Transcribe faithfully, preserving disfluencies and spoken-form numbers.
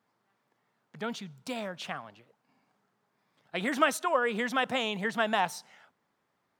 But don't you dare challenge it. Like, here's my story, here's my pain, here's my mess,